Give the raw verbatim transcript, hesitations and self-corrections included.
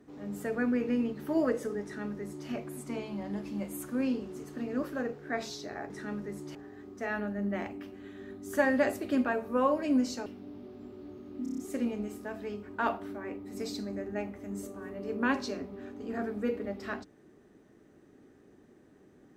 And so when we're leaning forwards all the time with this texting and looking at screens, it's putting an awful lot of pressure time with this down on the neck. So let's begin by rolling the shoulders, sitting in this lovely upright position with a lengthened spine, and imagine that you have a ribbon attached.